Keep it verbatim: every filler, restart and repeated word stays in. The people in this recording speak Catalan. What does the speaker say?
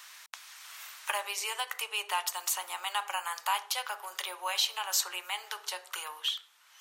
Previsió d'activitats d'ensenyament-aprenentatge que contribueixin a l'assoliment d'objectius.